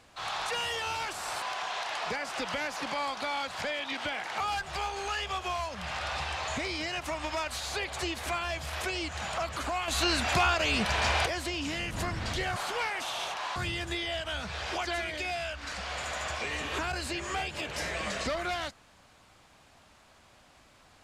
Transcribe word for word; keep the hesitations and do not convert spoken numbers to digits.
That's the basketball gods paying you back. Unbelievable! He hit it from about sixty-five feet across his body as he hit it from Jeff Swish. Indiana, watch Damn. it again. How does he make it? Don't ask.